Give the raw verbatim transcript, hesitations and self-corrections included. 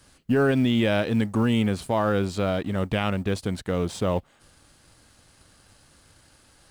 you're in the uh, in the green as far as uh, you know, down and distance goes. So